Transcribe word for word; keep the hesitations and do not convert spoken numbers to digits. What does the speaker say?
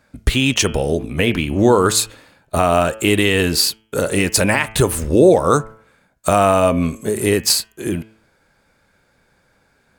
impeachable, maybe worse. Uh, it is. Uh, it's an act of war. Um, it's.